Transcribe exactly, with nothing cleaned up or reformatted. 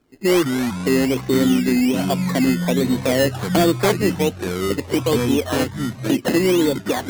to understand the uh, upcoming public affairs. And I was grateful to the people who are continually object